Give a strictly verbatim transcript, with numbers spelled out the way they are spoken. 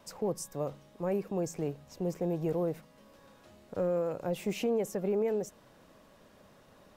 Сходство моих мыслей с мыслями героев, ощущение современности.